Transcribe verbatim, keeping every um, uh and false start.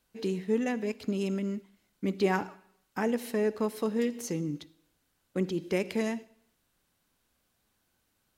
die Hülle wegnehmen, mit der alle Völker verhüllt sind, und die Decke